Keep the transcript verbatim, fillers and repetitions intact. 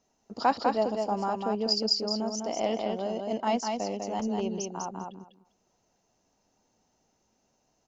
brachte der Reformator Justus Jonas der Ältere in Eisfeld seinen Lebensabend.